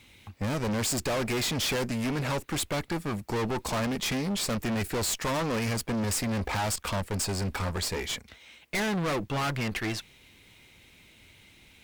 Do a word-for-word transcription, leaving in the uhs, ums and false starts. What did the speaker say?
Yeah, the nurses' delegation shared the human health perspective of global climate change, something they feel strongly has been missing in past conferences and conversation. Aaron wrote blog entries